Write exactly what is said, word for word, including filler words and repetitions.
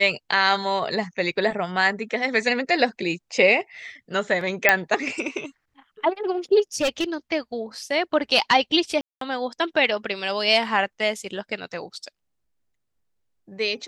Bien, amo las películas románticas, especialmente los clichés. No sé, me encantan. ¿Hay algún cliché que no te guste? Porque hay clichés que no me gustan, pero primero voy a dejarte decir los que no te gustan. De hecho,